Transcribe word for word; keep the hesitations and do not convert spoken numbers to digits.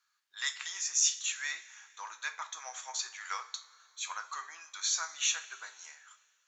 L'église est située dans le département français du Lot, sur la commune de Saint-Michel-de-Bagnères.